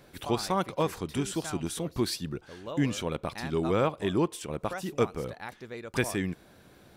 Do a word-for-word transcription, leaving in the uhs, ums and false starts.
Electro cinq offre deux sources de son possibles, une sur la partie lower et l'autre sur la partie upper. Pressez une